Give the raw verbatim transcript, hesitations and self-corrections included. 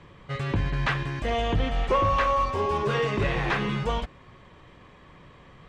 Let it go away.